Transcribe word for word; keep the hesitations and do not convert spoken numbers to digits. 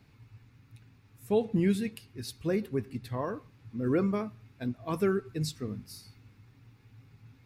Folk music is played with guitar, marimba, and other instruments.